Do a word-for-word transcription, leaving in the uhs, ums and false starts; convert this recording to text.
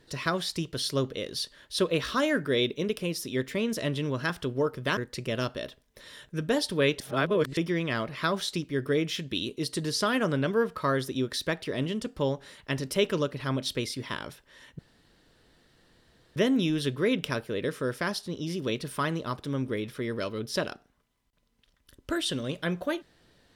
to how steep a slope is, so a higher grade indicates that your train's engine will have to work that hard to get up it. The best way to figuring out how steep your grade should be is to decide on the number of cars that you expect your engine to pull and to take a look at how much space you have. Then use a grade calculator for a fast and easy way to find the optimum grade for your railroad setup. Personally, I'm quite